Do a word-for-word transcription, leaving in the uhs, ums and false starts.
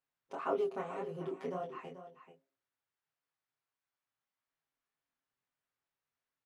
فحاولي تقنعيها بهدوء كده ولا حاجة.